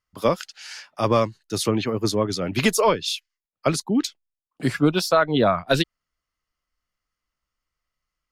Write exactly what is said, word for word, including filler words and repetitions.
gebracht. Aber das soll nicht eure Sorge sein. Wie geht's euch? Alles gut? Ich würde sagen, ja. Also